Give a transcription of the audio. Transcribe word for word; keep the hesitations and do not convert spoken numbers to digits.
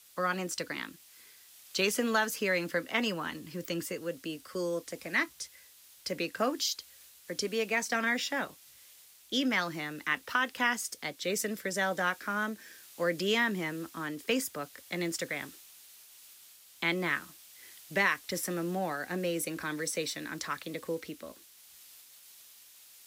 or on Instagram. Jason loves hearing from anyone who thinks it would be cool to connect, to be coached, or to be a guest on our show. Email him at podcast at jason frizzell dot com or D M him on Facebook and Instagram. And now, back to some more amazing conversation on talking to cool people.